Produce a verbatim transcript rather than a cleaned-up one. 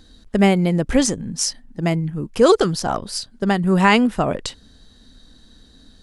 The men in the prisons, the men who killed themselves, the men who hang for it.